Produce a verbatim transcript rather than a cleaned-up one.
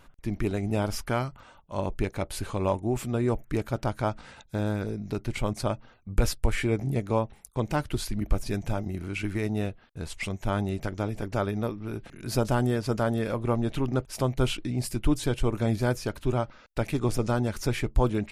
w tym pielęgniarska, opieka psychologów, no i opieka taka e, dotycząca bezpośredniego kontaktu z tymi pacjentami, wyżywienie, sprzątanie i tak dalej, i tak dalej. No, zadanie, zadanie ogromnie trudne, stąd też instytucja czy organizacja, która takiego zadania chce się podjąć,